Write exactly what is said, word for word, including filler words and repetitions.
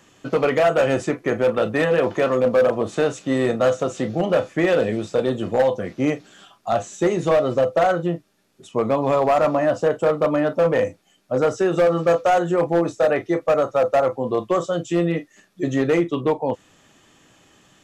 Muito obrigado, a recíproca é verdadeira. Eu quero lembrar a vocês que nesta segunda-feira eu estarei de volta aqui às seis horas da tarde. Esse programa vai ao ar amanhã às sete horas da manhã também. Mas às seis horas da tarde eu vou estar aqui para tratar com o doutor Santini de Direito do Consumidor.